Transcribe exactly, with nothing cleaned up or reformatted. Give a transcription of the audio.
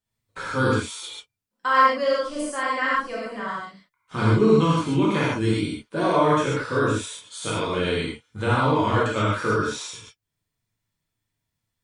Cursed. I will kiss thy mouth, Yochanan. I will not look at thee. Thou art accursed, Salome. Thou art accursed.